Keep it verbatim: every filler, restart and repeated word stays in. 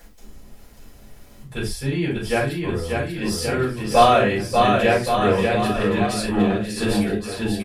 The city of the Jacksboro is served by the Jacksboro Independent School District.